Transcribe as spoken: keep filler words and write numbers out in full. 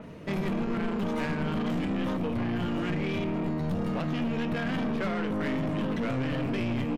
Watching the time, Charlie Brown is driving me